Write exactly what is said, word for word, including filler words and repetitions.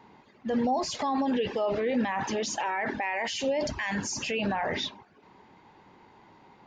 The most common recovery methods are parachute and streamer.